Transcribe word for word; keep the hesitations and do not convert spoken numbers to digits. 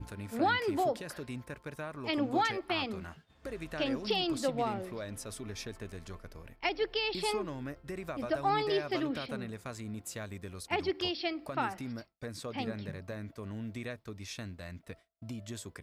Anthony Frankie fu chiesto di interpretarlo con voce atona per evitare ogni possibile influenza sulle scelte del giocatore. Il suo nome derivava da un'idea valutata nelle fasi iniziali dello sviluppo, quando il team pensò di rendere Denton un diretto discendente di Gesù Cristo.